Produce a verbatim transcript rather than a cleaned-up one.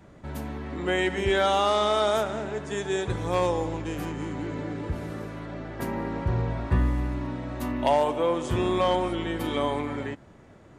Maybe I didn't hold you all those lonely, lonely